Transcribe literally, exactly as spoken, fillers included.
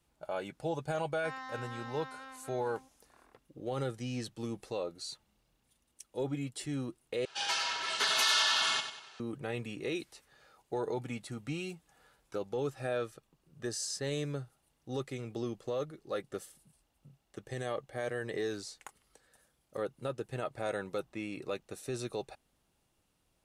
Uh, you pull the panel back and then you look for one of these blue plugs. O B D two A ninety-eight or O B D two B, they'll both have this same looking blue plug. Like the the pinout pattern is, or not the pinout pattern, but the like the physical